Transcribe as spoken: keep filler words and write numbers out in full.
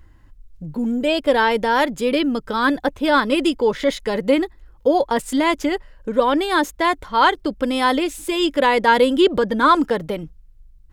गुंडे कराएदार जेह्ड़े मकान हथेआने दी कोशश करदे न, ओह् असलै च रौह्ने आस्तै थाह्‌र तुप्पने आह्‌ले स्हेई कराएदारें गी बदनाम करदे न।